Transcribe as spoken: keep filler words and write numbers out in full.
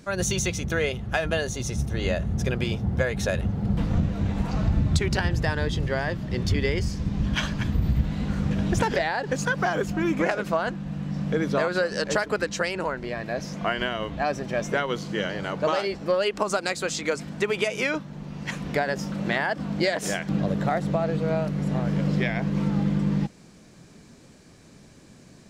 We're in the C sixty-three. I haven't been in the C sixty-three yet. It's gonna be very exciting. Two times down Ocean Drive in two days. It's not bad. It's not bad. It's pretty good. We're having fun. It is. There awesome. was a, a truck with a train horn behind us. I know. That was interesting. That was, yeah, you know. The, but... lady, the lady pulls up next to us. She goes, "Did we get you?" Got us mad? Yes. Yeah. All the car spotters are out. Oh, yeah.